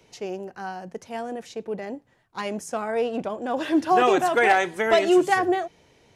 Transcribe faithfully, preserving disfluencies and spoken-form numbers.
Uh, the tail end of Shippuden. I'm sorry, you don't know what I'm talking about. No, it's about great. I'm very but interested. You definitely